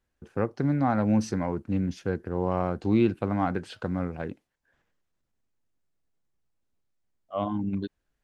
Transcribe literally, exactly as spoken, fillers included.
اتفرجت منه على موسم او اتنين مش فاكر، هو طويل فانا ما قدرتش اكمله الحقيقة. اه